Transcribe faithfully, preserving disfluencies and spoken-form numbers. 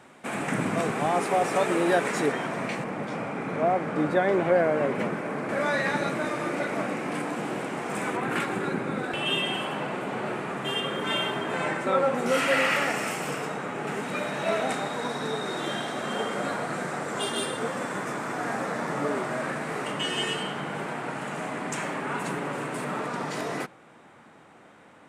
ঘাস ফাস সব নিয়ে যাচ্ছে, সব ডিজাইন হয়ে গেছে।